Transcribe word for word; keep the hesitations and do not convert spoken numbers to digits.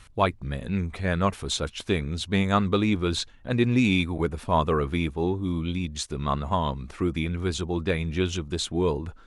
White men care not for such things, being unbelievers, and in league with the father of evil, who leads them unharmed through the invisible dangers of this world.